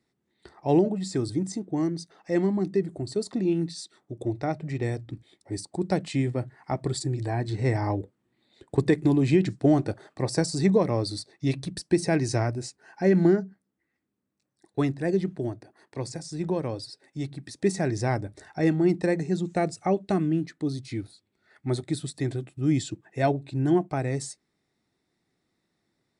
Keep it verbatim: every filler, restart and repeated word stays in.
Ao longo de seus vinte e cinco anos, a Eman manteve com seus clientes o contato direto, a escuta ativa, a proximidade real. Com tecnologia de ponta, processos rigorosos e equipes especializadas, a Eman, com entrega de ponta, processos rigorosos e equipe especializada, a Eman entrega resultados altamente positivos. Mas o que sustenta tudo isso é algo que não aparece